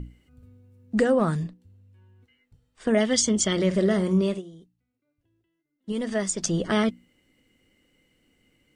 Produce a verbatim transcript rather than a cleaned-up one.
Go on. For ever since I live alone near the university, I